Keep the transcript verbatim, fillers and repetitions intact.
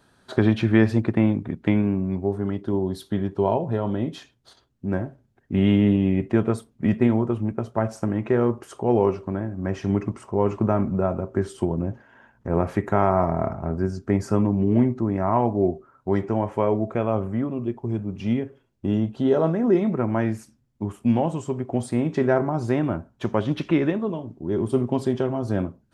que a gente vê assim que tem, que tem envolvimento espiritual realmente, né? E tem outras, e tem outras muitas partes também que é o psicológico, né? Mexe muito com o psicológico da, da, da pessoa, né? Ela fica, às vezes, pensando muito em algo, ou então foi algo que ela viu no decorrer do dia e que ela nem lembra, mas o nosso subconsciente, ele armazena. Tipo, a gente querendo ou não, o subconsciente armazena.